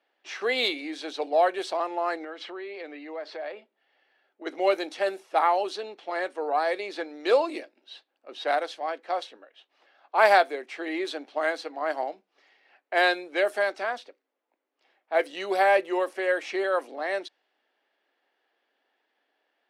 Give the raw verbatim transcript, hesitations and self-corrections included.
Trees is the largest online nursery in the U S A, with more than ten thousand plant varieties and millions of satisfied customers. I have their trees and plants at my home, and they're fantastic. Have you had your fair share of landscaping